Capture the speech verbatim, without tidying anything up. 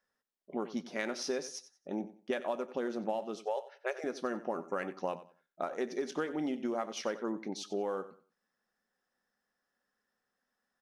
where he can assist and get other players involved as well. And I think that's very important for any club. Uh, it, it's great when you do have a striker who can score